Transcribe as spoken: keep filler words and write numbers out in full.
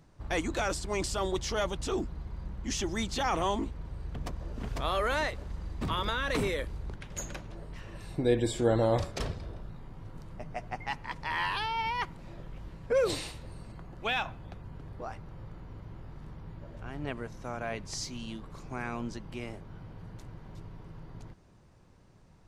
Hey, you gotta swing something with Trevor, too. You should reach out, homie. All right. I'm out of here. They just run off. Well. What? I never thought I'd see you clowns again.